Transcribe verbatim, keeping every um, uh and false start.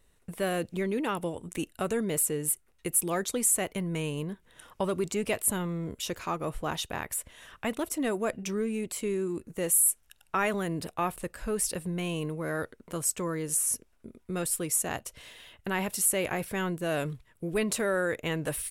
The your new novel, The Other Misses, it's largely set in Maine, although we do get some Chicago flashbacks. I'd love to know what drew you to this island off the coast of Maine where the story is mostly set. And I have to say, I found the winter and the